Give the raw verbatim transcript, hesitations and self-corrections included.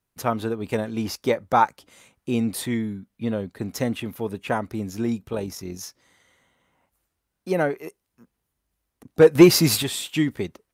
time so that we can at least get back into, you know, contention for the Champions League places. You know, it, but this is just stupid.